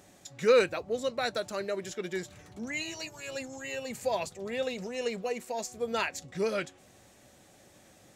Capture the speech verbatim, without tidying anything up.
Good. That wasn't bad that time. Now we just got to do this really, really, really fast. Really, really way faster than that. Good.